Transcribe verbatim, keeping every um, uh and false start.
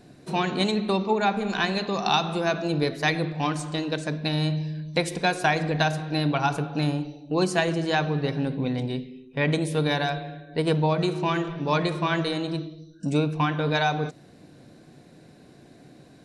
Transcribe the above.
Font यानी कि topography में आएंगे तो आप जो है अपनी वेबसाइट के फॉन्ट्स चेंज कर सकते हैं, टेक्स्ट का साइज़ घटा सकते हैं, बढ़ा सकते हैं, वही सारी चीज़ें आपको देखने को मिलेंगी। हेडिंग्स वगैरह देखिए, बॉडी फॉन्ट, बॉडी फॉन्ट यानी कि जो भी फॉन्ट वगैरह आपको